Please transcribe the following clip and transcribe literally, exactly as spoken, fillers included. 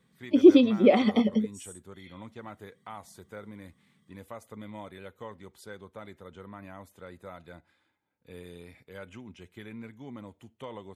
Scrive Bernardo yes. dalla provincia di Torino. Non chiamate asse, termine di nefasta memoria, gli accordi pseudotali tra Germania, Austria e Italia. E, e aggiunge che l'energumeno tuttologo